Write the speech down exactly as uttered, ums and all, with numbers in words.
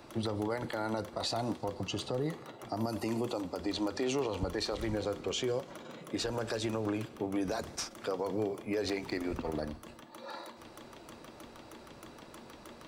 dins del govern que han anat passant pel consistori han mantingut amb petits matisos les mateixes línies d'actuació i sembla que hagin oblidat que algú hi ha gent que hi viu tot l'any.